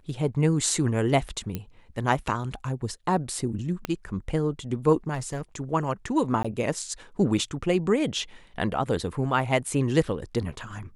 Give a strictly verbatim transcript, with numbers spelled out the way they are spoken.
He had no sooner left me than I found I was absolutely compelled to devote myself to one or two of my guests who wished to play bridge, and others of whom I had seen little at dinner time.